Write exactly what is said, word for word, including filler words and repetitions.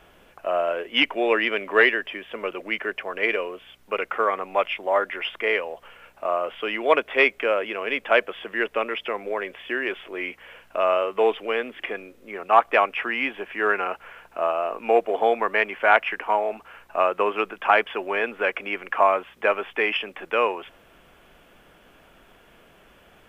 uh, equal or even greater to some of the weaker tornadoes, but occur on a much larger scale. Uh, so you want to take, uh, you know, any type of severe thunderstorm warning seriously. Uh, those winds can, you know, knock down trees if you're in a uh, mobile home or manufactured home. Uh, those are the types of winds that can even cause devastation to those.